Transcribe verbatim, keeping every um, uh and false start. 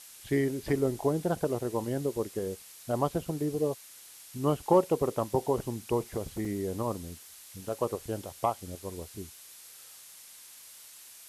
Si, si lo encuentras, te lo recomiendo porque además es un libro, no es corto, pero tampoco es un tocho así enorme. Tendrá cuatrocientas páginas o algo así.